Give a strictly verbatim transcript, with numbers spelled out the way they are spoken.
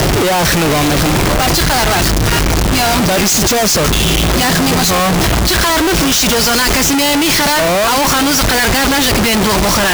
Яхныгом этом. Бачкалар. Я. Дариси часов. Яхны баша. Чакаларны пуши жозана касимя михара. Ау хануз каларгар нажак бен дуг бухара.